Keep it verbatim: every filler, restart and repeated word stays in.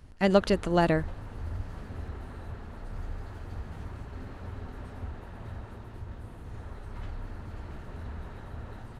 I looked at the letter.